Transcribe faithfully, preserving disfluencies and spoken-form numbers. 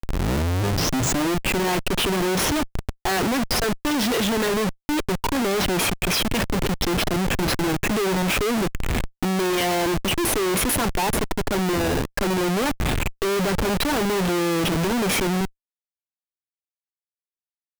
Tu as, que tu l'as réussi? euh, Moi, tout simplement, je, je l'avais vu au collège, mais c'était super compliqué. Je t'avoue que je me souviens plus de grand chose. Mais euh, franchement, c'est sympa, c'est comme, euh, comme le mien. Et bah, comme toi, moi, j'adore les séries